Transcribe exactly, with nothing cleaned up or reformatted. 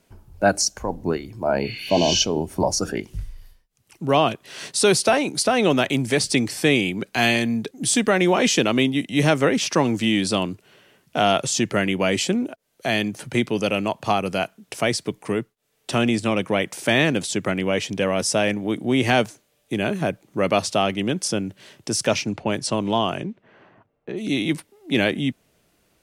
That's probably my financial philosophy. Right. So staying staying on that investing theme and superannuation, I mean, you, you have very strong views on uh, superannuation. And for people that are not part of that Facebook group, Tony's not a great fan of superannuation, dare I say, and we, we have, you know, had robust arguments and discussion points online. You, you've, you know, you